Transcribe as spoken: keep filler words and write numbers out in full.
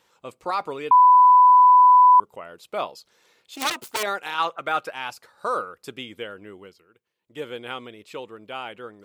of properly required spells. She hopes they aren't out about to ask her to be their new wizard, given how many children die during the